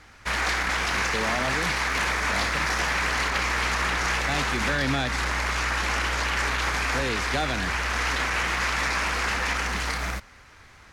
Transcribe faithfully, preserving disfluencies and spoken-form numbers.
Mister Oliver, welcome. Thank you very much. Please, Governor.